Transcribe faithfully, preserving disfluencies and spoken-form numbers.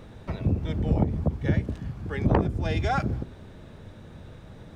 Good boy. Okay. Bring the left leg up.